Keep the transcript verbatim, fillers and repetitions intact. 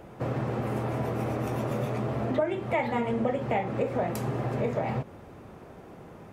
Baliktad, darling. Baliktad. This way. This way.